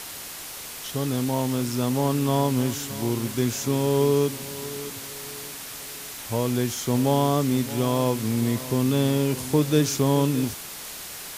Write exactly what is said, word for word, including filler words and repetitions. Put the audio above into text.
چون امام زمان نامش برده شد، حال شما هم ایجاب میکنه خودشون